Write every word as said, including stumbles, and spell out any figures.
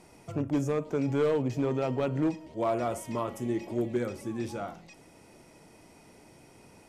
Je me présente Thunder, originaire de la Guadeloupe. Wallace Martinique Robert, c'est déjà.